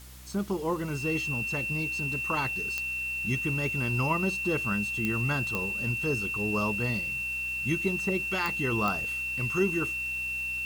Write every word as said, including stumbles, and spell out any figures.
simple organizational techniques into practice, you can make an enormous difference to your mental and physical well-being. You can take back your life, improve your